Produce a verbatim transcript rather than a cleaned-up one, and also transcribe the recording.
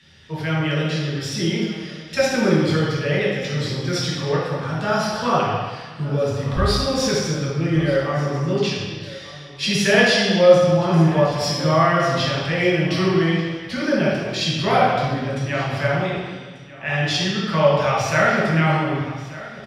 Family allegedly received. Testimony was heard today at the Jerusalem District Court from Hadass Klein, who was the personal assistant of millionaire Arnold Milchan. She said she was the one who bought the cigars and champagne and jewelry to the Net. She brought it to the Netanyahu family, and she recalled how Sarah Netanyahu